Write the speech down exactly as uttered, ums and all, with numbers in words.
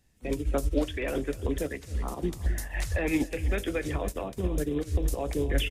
wenn die Verbot während des Unterrichts haben. Ähm, das wird über die Hausordnung, über die Nutzungsordnung der